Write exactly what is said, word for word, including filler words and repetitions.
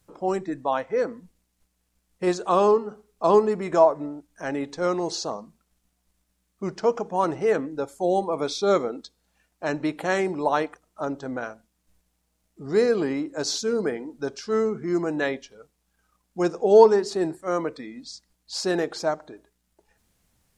appointed by Him, His own only begotten and eternal Son, who took upon Him the form of a servant and became like unto man, really assuming the true human nature with all its infirmities, sin accepted.